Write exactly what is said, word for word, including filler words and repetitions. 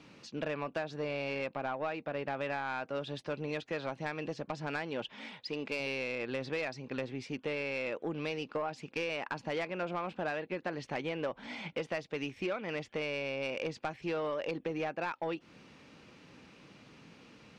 remotas de Paraguay para ir a ver a todos estos niños que desgraciadamente se pasan años sin que les vea, sin que les visite un médico, así que hasta allá que nos vamos para ver qué tal está yendo esta expedición en este espacio El Pediatra hoy.